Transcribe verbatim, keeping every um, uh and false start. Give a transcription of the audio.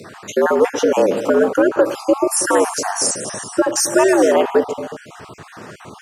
It originated from a group of human scientists who experimented with